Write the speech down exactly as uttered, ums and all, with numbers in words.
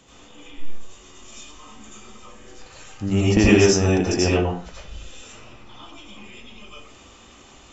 Неинтересная эта тема.